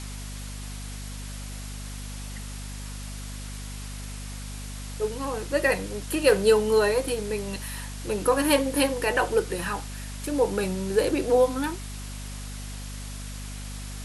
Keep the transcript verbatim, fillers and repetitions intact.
Đúng rồi, với cả cái kiểu nhiều người ấy thì mình mình có thêm thêm cái động lực để học, chứ một mình dễ bị buông lắm.